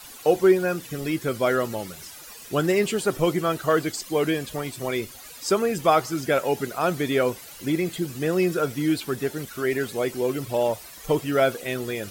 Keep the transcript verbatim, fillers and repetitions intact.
Opening them can lead to viral moments. When the interest of Pokemon cards exploded in twenty twenty, some of these boxes got opened on video, leading to millions of views for different creators like Logan Paul, PokeRev, and Liam.